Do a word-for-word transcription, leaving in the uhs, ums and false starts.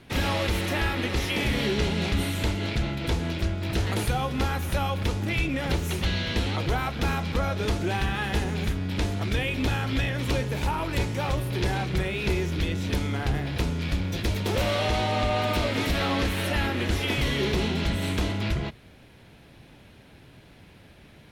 Now it's time to choose. I sold myself for peanuts. I robbed my brother blind. I made my amends with the Holy Ghost, and I've made his mission mine. Oh, you know it's time to choose.